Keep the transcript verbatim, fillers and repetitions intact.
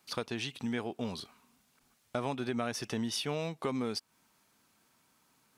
stratégique numéro onze. Avant de démarrer cette émission, comme